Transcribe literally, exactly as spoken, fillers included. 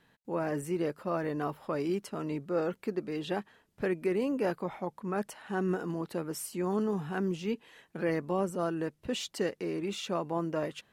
وزیر کار نافخایی تونی برک دبیجه پرگرینگه که حکومت هم موتوسیون و هم جی ریبازا لپشت ایری شابان دایچ